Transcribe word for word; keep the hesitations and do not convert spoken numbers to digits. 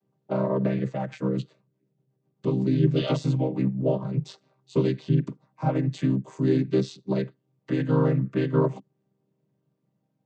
uh, manufacturers believe that yeah. this is what we want. So they keep having to create this like bigger and bigger